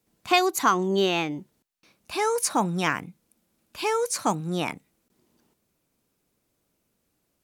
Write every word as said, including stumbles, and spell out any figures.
태우 청년 태우 청년 태우 청년